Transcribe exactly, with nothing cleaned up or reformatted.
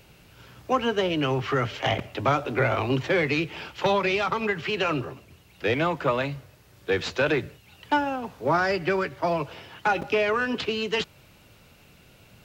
What do they know for a fact about the ground thirty, forty, a hundred feet under them? They know, Cully. They've studied. Oh, why do it, Paul? I guarantee this